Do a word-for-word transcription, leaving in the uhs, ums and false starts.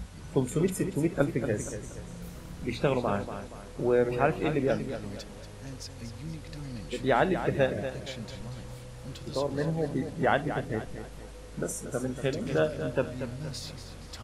خمسمية ستمية ألف جهاز بيشتغلوا معاه ومش عارف ايه اللي بيعمل، بيعلي الكفاءة، بيطور منه بيعلي الكفاءة بس. فمن خلال ده انت